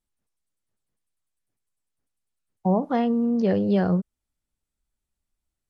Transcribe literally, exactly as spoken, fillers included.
Ủa khoan, giờ giờ